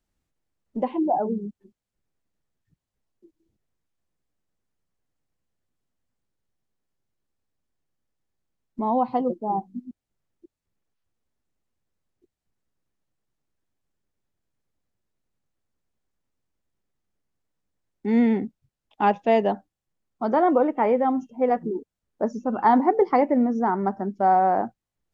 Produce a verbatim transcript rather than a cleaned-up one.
ده حلو قوي. ما هو حلو فعلا. امم عارفاه ده. هو ده انا بقولك عليه، ده مستحيل اكله. بس طب انا بحب الحاجات المزة عامة، ف